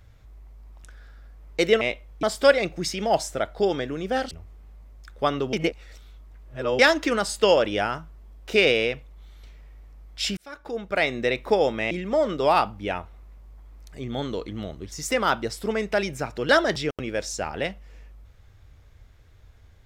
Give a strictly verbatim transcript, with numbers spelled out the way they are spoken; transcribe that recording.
Ed è una storia in cui si mostra come l'universo, quando vuole, è anche una storia che ci fa comprendere come il mondo abbia, il mondo, il mondo, il sistema abbia strumentalizzato la magia universale